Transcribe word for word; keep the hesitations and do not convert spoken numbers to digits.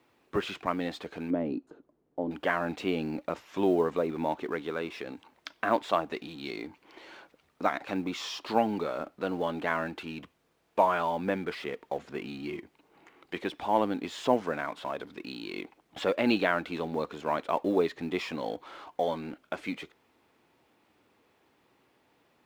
British Prime Minister can make on guaranteeing a floor of labour market regulation outside the E U that can be stronger than one guaranteed by our membership of the E U, because Parliament is sovereign outside of the E U. So any guarantees on workers' rights are always conditional on a future